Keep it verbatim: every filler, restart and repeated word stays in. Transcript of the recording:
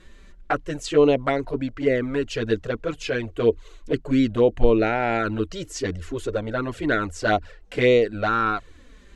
Attenzione a Banco B P M, c'è del tre per cento, e qui dopo la notizia diffusa da Milano Finanza che la